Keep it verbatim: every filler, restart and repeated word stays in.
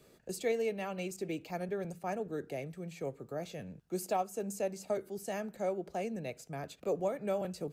Australia now needs to beat Canada in the final group game to ensure progression. Gustafsson said he's hopeful Sam Kerr will play in the next match, but won't know until